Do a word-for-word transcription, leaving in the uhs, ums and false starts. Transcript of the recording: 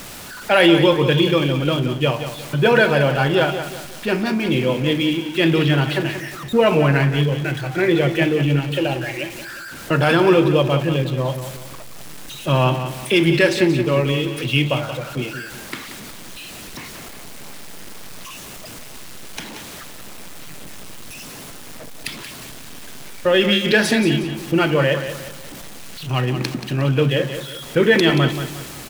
အဲ့ဒါကြီးဘွက်ကို delete လုပ်ရင်လည်းမလုပ်ရင်တော့ပြောက်မပြောက်တဲ့ခါကျတော့ဒါကြီးကပြန်မှတ်မိနေတော့ maybe ပြန်လိုချင်တာဖြစ်နိုင်တယ်အခုကမဝင်နိုင်သေးဘူးနှက်ထားတနေ့ကျပြန်လိုချင်တာဖြစ်လာနိုင်တယ်အဲ့တော့ဒါကြောင့်မလို့သူကဘာဖြစ်လဲဆိုတော့အာ A B testing ဒီတော့လေးအရေးပါတာတွေ့ရတယ် A B testing ဒီခုနပြောတဲ့ဟာလေးကျွန်တော်တို့လုပ်တယ်လုပ်တဲ့နေရာမှာ